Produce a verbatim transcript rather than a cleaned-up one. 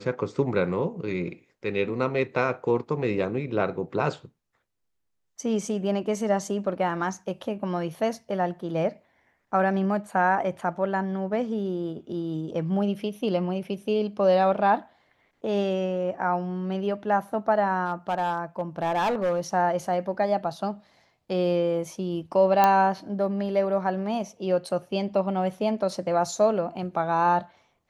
se acostumbra, ¿no? Eh, tener una meta a corto, mediano y largo plazo. Sí, sí, tiene que ser así, porque además es que, como dices, el alquiler ahora mismo está, está por las nubes y, y es muy difícil, es muy difícil poder ahorrar eh, a un medio plazo para, para comprar algo. Esa, esa época ya pasó. Eh, si cobras dos mil euros al mes y ochocientos o novecientos se te va solo en pagar